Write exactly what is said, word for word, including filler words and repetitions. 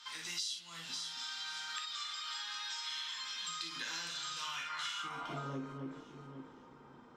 This one's dude, I like